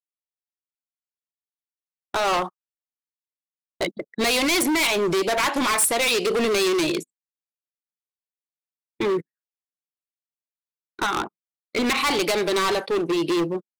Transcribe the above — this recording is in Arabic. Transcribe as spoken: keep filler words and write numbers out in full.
اه، مايونيز ما عندي، ببعتهم على السريع يجيبوا لي مايونيز. مم. اه، المحل جنبنا على طول بيجيبوا.